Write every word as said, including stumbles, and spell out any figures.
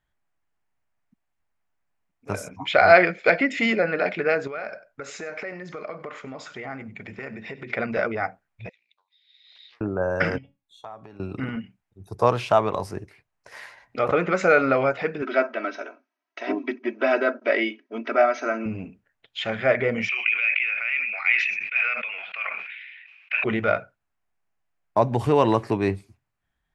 بس مش عارف، اكيد في، لان الاكل ده اذواق، بس هتلاقي النسبه الاكبر في مصر يعني بت- بتحب الكلام ده قوي يعني. الشعب ال- امم. الفطار الشعبي الأصيل. لو طب طب انت مثلا لو هتحب تتغدى مثلا، تحب تدبها دبه ايه وانت بقى مثلا شغال جاي من شغل بقى كده فاهم، وعايز تدبها دبه محترمه، تاكل ايه بقى؟ أطبخ إيه ولا أطلب إيه؟